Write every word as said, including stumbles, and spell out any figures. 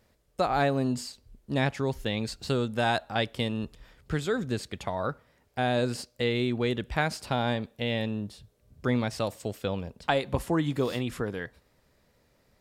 the island's natural things so that I can preserve this guitar as a way to pass time and bring myself fulfillment. I before you go any further,